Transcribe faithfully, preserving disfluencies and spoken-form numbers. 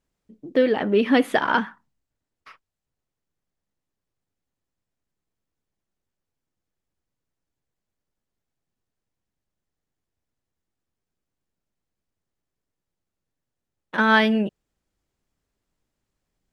tôi lại bị hơi sợ. Ờ,